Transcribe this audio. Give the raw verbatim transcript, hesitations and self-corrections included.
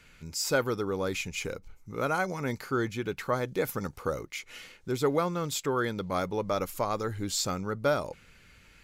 and sever the relationship. But I want to encourage you to try a different approach. There's a well-known story in the Bible about a father whose son rebelled.